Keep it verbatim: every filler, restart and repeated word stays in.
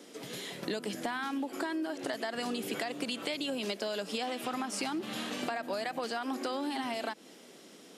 Lo que están buscando es tratar de unificar criterios y metodologías de formación para poder apoyarnos todos en las herramientas.